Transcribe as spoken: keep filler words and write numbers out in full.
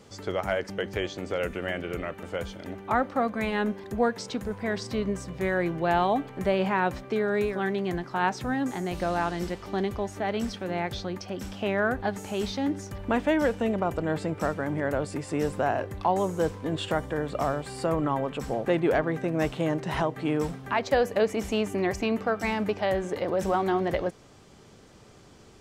to the high expectations that are demanded in our profession. Our program works to prepare students very well. They have theory learning in the classroom and they go out into clinical settings where they actually take care of patients. My favorite thing about the nursing program here at O C C is that all of the instructors are so knowledgeable. They do everything they can to help you. I chose O C C's nursing program because it was well known that it was